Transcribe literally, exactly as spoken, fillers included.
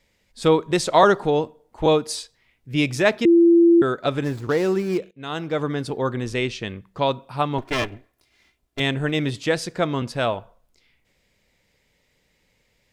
So this article quotes the executive of an Israeli non-governmental organization called Hamoken, and her name is Jessica Montel.